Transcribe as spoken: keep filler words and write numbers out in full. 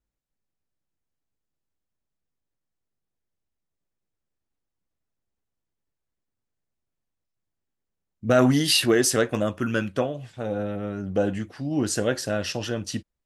Bah oui, ouais, c'est vrai qu'on a un peu le même temps. Euh, bah du coup, c'est vrai que ça a changé un petit peu.